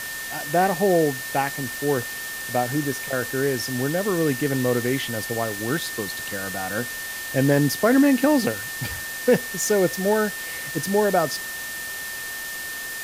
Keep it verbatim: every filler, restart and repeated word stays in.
uh, that whole back and forth about who this character is, and we're never really given motivation as to why we're supposed to care about her. And then Spider-Man kills her. So it's more, it's more about